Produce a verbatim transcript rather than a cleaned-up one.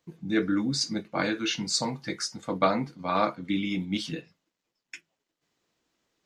Der Blues mit bayerischen Songtexten verband, war Willy Michl.